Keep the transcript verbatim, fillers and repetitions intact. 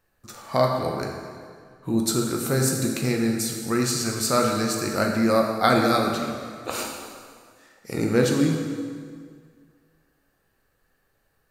Hawk woman who took offense to Cannon's racist and misogynistic ideo- ideology. And eventually,